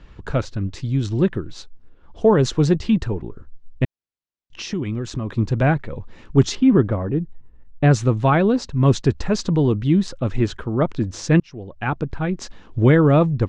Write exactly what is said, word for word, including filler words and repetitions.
accustomed to use liquors. Horace was a teetotaler, and chewing or smoking tobacco, which he regarded as the vilest, most detestable abuse of his corrupted sensual appetites, whereof